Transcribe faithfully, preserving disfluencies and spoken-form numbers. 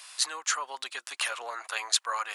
It's no trouble to get the kettle and things brought in.